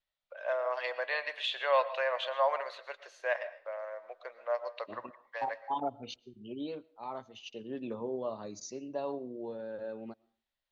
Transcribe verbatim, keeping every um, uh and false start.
آه، هي مدينة دي في الشرير ولا الطيب؟ عشان أنا عمري ما سافرت الساحل، فممكن آخد تجربة جديدة هناك. اعرف الشرير اعرف الشرير اللي هو هيسندا و... وما